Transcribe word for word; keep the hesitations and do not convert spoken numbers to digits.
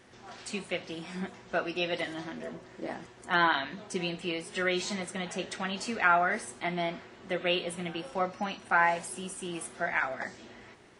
two fifty, but we gave it in one hundred. Yeah. Um, to be infused. Duration is going to take twenty-two hours, and then the rate is going to be four point five cc's per hour.